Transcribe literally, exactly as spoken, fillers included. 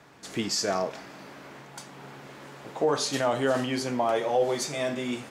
Peace out. Of course, you know, here I'm using my always handy